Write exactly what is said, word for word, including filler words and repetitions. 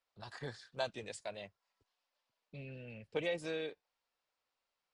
なんか、なんていうんですかね。うん、とりあえず、